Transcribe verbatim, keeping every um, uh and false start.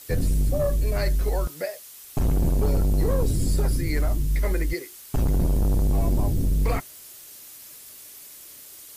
It's Fortnite quarterback. But you're a sussy and I'm coming to get it. Um, I'm